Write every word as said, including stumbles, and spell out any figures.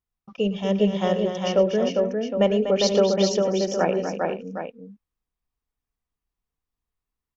Walking hand in hand with children, many were still visibly frightened.